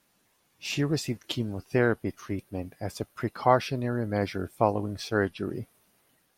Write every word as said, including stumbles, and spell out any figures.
She received chemotherapy treatment as a precautionary measure following surgery.